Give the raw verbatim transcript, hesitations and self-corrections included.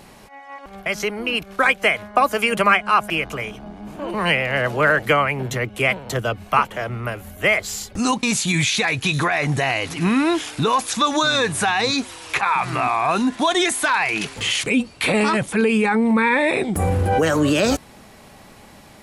As in meet. Right then, both of you to my office immediately. We're going to get to the bottom of this. Look at you, shaky granddad. Hmm? Lost for words, eh? Come on. What do you say? Speak carefully, young man. Well, yes.